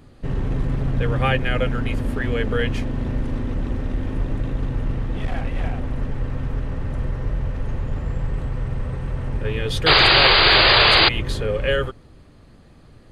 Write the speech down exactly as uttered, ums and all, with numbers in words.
They were hiding out underneath a freeway bridge. Yeah, yeah. Uh, you know, Sturgis Pike was last week, so every